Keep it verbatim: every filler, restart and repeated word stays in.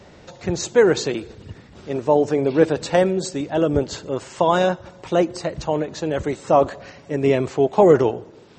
conspiracy involving the River Thames, the element of fire, plate tectonics, and every thug in the M four corridor.